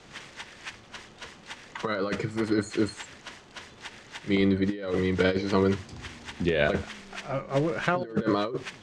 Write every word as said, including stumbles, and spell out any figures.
Right, like if if if me and Nvidia or me and Bash or something. Yeah. Like, I, I, how? Them out.